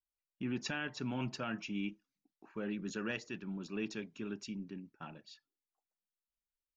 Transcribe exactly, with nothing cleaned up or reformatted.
He retired to Montargis, where he was arrested and was later guillotined in Paris.